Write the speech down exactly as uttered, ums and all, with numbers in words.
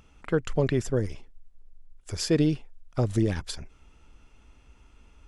Chapter twenty-three. The City of the Absent.